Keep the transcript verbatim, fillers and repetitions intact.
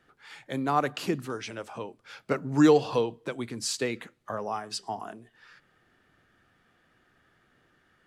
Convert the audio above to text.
and not a kid version of hope, but real hope that we can stake our lives on.